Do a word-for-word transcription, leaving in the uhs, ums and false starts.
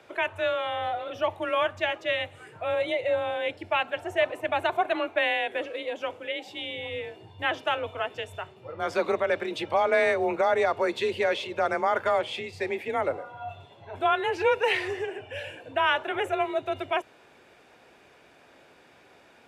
jucat uh, jocul lor, ceea ce uh, e, uh, echipa adversă se, se baza foarte mult pe, pe jocul ei și ne-a ajutat lucrul acesta. Urmează grupele principale, Ungaria, apoi Cehia și Danemarca și semifinalele. Doamne ajută! Da, trebuie să luăm totul pas.